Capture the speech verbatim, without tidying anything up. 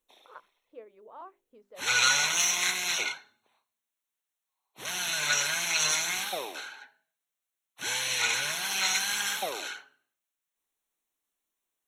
Here you are, he said. Oh. Oh.